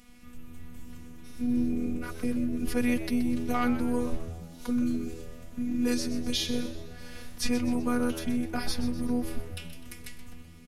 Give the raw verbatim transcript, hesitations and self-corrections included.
نعطي فريقي اللي عنده كل لازم باش تصير المباراة في أحسن ظروف.